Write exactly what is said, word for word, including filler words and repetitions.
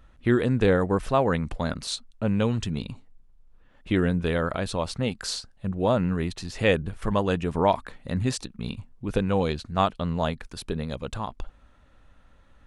Here and there were flowering plants, unknown to me. Here and there I saw snakes, and one raised his head from a ledge of rock and hissed at me, with a noise not unlike the spinning of a top.